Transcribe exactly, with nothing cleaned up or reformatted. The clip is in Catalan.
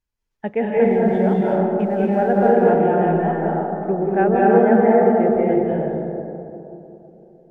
Aquesta emoció, inadequada per a la vida humana, provocava una llarga tristesa.